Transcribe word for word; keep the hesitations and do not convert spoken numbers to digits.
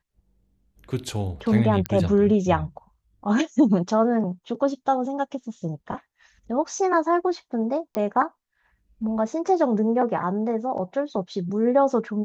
그쵸. 당연히 좀비한테 그러지 물리지 않겠어요. 않고. 어, 저는 죽고 싶다고 생각했었으니까. 근데 혹시나 살고 싶은데 내가 뭔가 신체적 능력이 안 돼서 어쩔 수 없이 물려서